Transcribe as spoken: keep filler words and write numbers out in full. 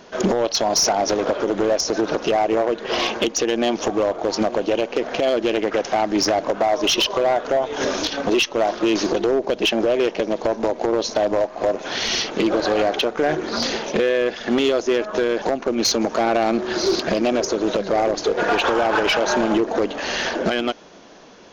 nyolcvan százaléka körülbelül ezt az utat járja, hogy egyszerűen nem foglalkoznak a gyerekekkel, a gyerekeket rábízzák a bázisiskolákra, az iskolák végzik a dolgokat, és amikor elérkeznek abba a korosztályba, akkor igazolják csak le. Mi azért kompromisszumok árán nem ezt az utat választottuk, és továbbra is azt mondjuk, hogy nagyon